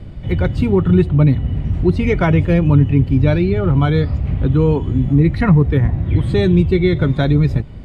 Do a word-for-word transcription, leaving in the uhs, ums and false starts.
एक अच्छी voter list बने, उसी के कार्य की मॉनिटरिंग की जा रही है और हमारे जो निरीक्षण होते हैं उससे नीचे के कर्मचारियों में से